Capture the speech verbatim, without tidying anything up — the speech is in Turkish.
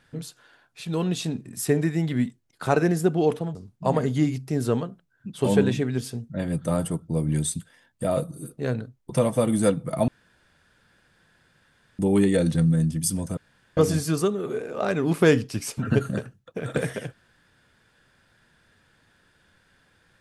Şimdi onun için senin dediğin gibi Karadeniz'de bu ortamı ama Ya, Ege'ye gittiğin zaman onu sosyalleşebilirsin. evet daha çok bulabiliyorsun. Ya Yani o taraflar güzel ama doğuya geleceğim bence bizim o nasıl taraflardan. istiyorsan e, aynen Urfa'ya gideceksin.